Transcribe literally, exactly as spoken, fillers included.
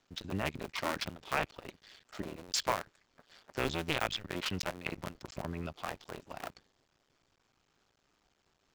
to the negative charge on the pi plate, creating a spark. Those are the observations I made when performing the pi plate lab.